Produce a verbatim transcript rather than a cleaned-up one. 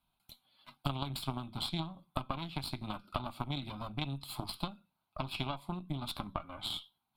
En la instrumentació apareix assignat a la família de vent-fusta el xilòfon i les campanes.